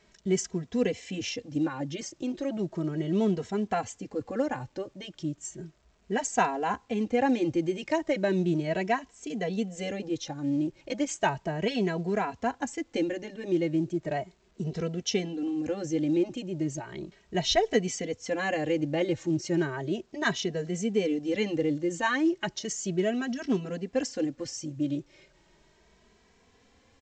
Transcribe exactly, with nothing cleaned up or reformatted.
Le sculture Fish di Magis introducono nel mondo fantastico e colorato dei Kids. La sala è interamente dedicata ai bambini e ai ragazzi dagli zero ai dieci anni ed è stata reinaugurata a settembre del duemilaventitré, introducendo numerosi elementi di design. La scelta di selezionare arredi belli e funzionali nasce dal desiderio di rendere il design accessibile al maggior numero di persone possibili,